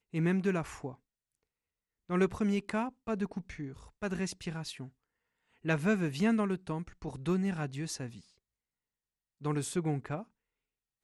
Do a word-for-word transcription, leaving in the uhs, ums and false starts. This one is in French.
et même de la foi. Dans le premier cas, pas de coupure, pas de respiration. La veuve vient dans le temple pour donner à Dieu sa vie. Dans le second cas,